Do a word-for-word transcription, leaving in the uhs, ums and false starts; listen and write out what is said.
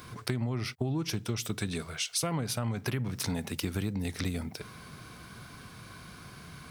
ты можешь улучшить то, что ты делаешь. Самые-самые требовательные такие вредные клиенты.